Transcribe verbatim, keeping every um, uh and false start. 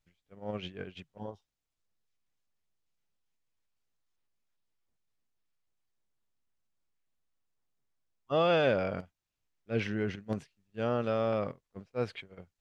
Justement, j'y j'y pense. Ah ouais, euh, là, je, lui je lui demande ce qui vient, là, comme ça, parce que